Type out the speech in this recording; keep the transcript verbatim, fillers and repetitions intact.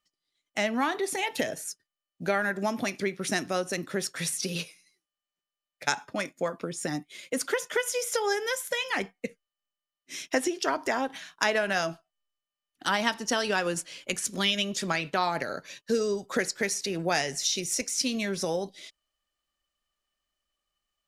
And Ron DeSantis garnered one point three percent votes, and Chris Christie got zero point four percent. Is Chris Christie still in this thing? I, has he dropped out? I don't know. I have to tell you, I was explaining to my daughter who Chris Christie was. She's sixteen years old.